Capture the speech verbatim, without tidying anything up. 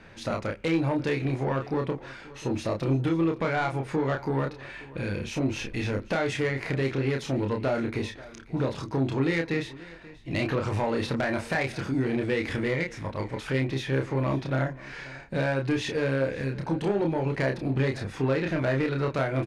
Staat er één handtekening voor akkoord op, soms staat er een dubbele paragraaf op voor akkoord. Uh, soms is er thuiswerk gedeclareerd zonder dat duidelijk is hoe dat gecontroleerd is. In enkele gevallen is er bijna vijftig uur in de week gewerkt, wat ook wat vreemd is uh, voor een ambtenaar. Uh, dus uh, de controlemogelijkheid ontbreekt volledig en wij willen dat daar een